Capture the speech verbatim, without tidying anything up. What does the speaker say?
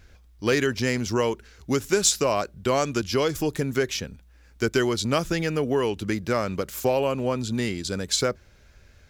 Later, James wrote, "With this thought dawned the joyful conviction that there was nothing in the world to be done but fall on one's knees and accept